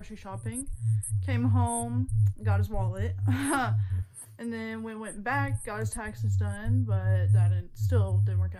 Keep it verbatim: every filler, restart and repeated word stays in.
grocery shopping, came home, got his wallet, and then we went back, got his taxes done, but that didn't, still didn't work out.